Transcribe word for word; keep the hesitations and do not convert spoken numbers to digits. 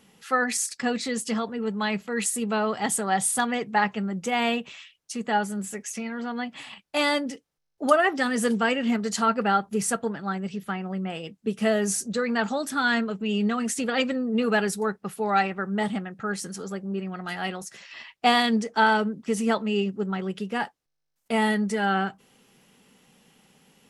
first coaches to help me with my first S I B O S O S Summit back in the day, two thousand sixteen or something. And what I've done is invited him to talk about the supplement line that he finally made, because during that whole time of me knowing Stephen, I even knew about his work before I ever met him in person. So it was like meeting one of my idols. And um, because he helped me with my leaky gut. And uh,